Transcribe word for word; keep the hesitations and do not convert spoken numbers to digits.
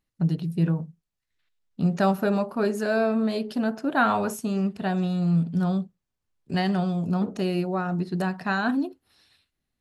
quando ele virou. Então foi uma coisa meio que natural, assim, para mim não, né, não, não ter o hábito da carne.